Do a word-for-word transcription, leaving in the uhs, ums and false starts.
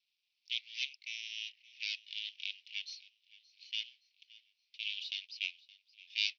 Anyone can have an interest in something, do something, have